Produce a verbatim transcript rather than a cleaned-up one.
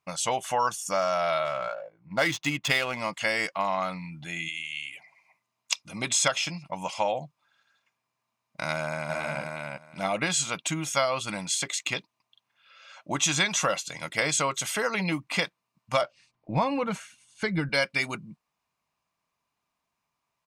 and so forth. Uh, nice detailing, okay, on the the midsection of the hull. Uh, now this is a two thousand six kit, which is interesting, okay? So it's a fairly new kit, but one would have figured that they would